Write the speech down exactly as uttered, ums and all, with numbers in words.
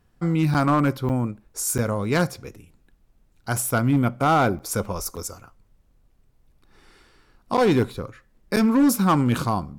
میهنانتون سرایت بدین. از صمیم قلب سپاسگزارم. آقای دکتر، امروز هم میخوام